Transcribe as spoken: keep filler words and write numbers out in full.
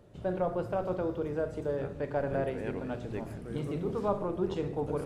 pentru a păstra toate autorizațiile pe care le are Institutul în acest moment. Institutul va produce în conformitate